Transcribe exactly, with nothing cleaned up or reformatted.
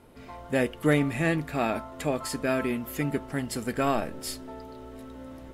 that Graham Hancock talks about in Fingerprints of the Gods.